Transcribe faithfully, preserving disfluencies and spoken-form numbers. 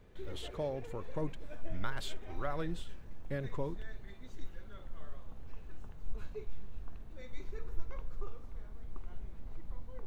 has called for, quote, mass rallies, end quote.